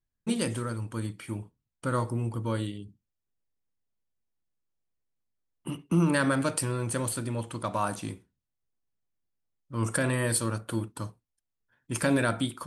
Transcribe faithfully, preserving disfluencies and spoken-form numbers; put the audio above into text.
Miglia è durato un po' di più, però comunque poi... Eh, ma infatti non siamo stati molto capaci, col cane soprattutto. Il cane era piccolo.